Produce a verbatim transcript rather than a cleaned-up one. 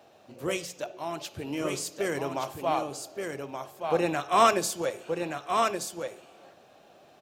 embrace the entrepreneurial spirit of my father, spirit of my father, but in an honest way, but in an honest way.